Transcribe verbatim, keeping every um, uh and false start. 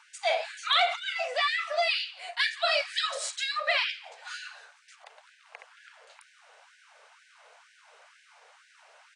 My point exactly! That's why it's so stupid!